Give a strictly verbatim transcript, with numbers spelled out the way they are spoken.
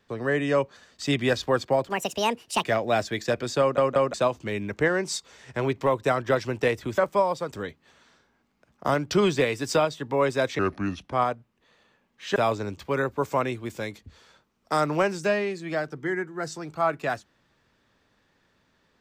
Radio, C B S Sports Baltimore, six p.m. Check out last week's episode. Odo self made an appearance, and we broke down Judgment Day two. Follow us on three. On Tuesdays, it's us, your boys at Champions Pod. Thousand and Twitter. We're funny, we think. On Wednesdays, we got the Bearded Wrestling Podcast.